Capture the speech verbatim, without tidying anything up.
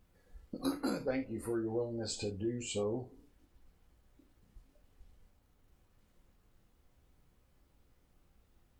Thank you for your willingness to do so.